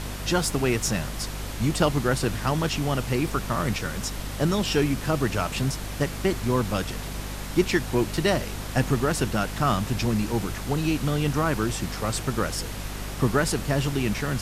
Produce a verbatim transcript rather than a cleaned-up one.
just the way it sounds. You tell Progressive how much you want to pay for car insurance, and they'll show you coverage options that fit your budget. Get your quote today at Progressive dot com to join the over twenty-eight million drivers who trust Progressive. Progressive Casualty Insurance